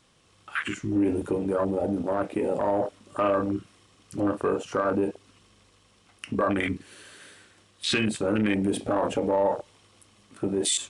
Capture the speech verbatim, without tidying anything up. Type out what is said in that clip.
I just really couldn't get on with it. I didn't like it at all um, when I first tried it. But I mean, since then, I mean, this pouch I bought for this